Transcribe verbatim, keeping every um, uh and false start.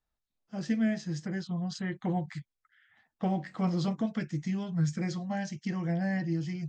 Así me desestreso, no sé, como que, como que cuando son competitivos me estreso más y quiero ganar y así.